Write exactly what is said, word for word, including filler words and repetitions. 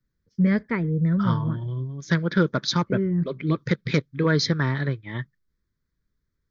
เนื้อไก่หรือเนื้อหอ๋อมูอ่ะแสดงว่าเธอแบบชอบแบบรสคือรสเผ็ดเผ็ดด้วยใช่ไหมอะไรอย่างเงี้ย